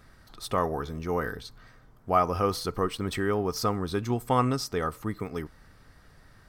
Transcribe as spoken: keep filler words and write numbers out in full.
Star Wars enjoyers. While the hosts approach the material with some residual fondness, they are frequently